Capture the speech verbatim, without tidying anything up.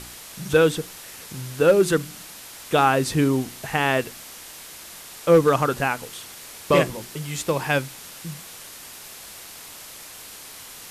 those those are guys who had over one hundred tackles, both yeah, of them. And you still have